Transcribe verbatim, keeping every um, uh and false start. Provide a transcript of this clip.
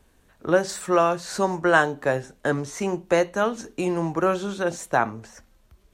Les flors són blanques amb cinc pètals i nombrosos estams.